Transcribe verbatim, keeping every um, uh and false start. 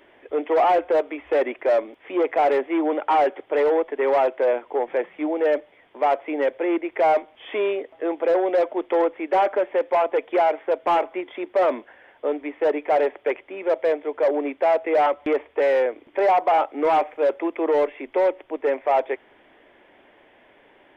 într-o altă biserică, fiecare zi un alt preot de o altă confesiune va ține predica și împreună cu toții, dacă se poate chiar să participăm în biserica respectivă, pentru că unitatea este treaba noastră tuturor și toți putem face.